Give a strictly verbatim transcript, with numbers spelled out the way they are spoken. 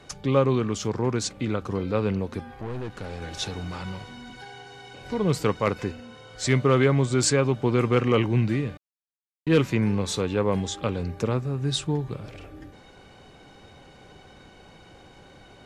claro de los horrores y la crueldad en lo que puede caer el ser humano. Por nuestra parte, siempre habíamos deseado poder verla algún día, y al fin nos hallábamos a la entrada de su hogar.